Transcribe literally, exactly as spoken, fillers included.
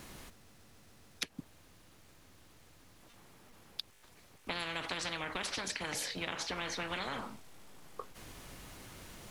And I don't know if there's any more questions because you asked them as we went along.